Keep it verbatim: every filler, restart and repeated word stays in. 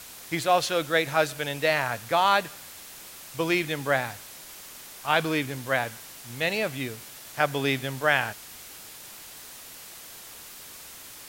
He's also a great husband and dad. God believed in Brad. I believed in Brad. Many of you have believed in Brad.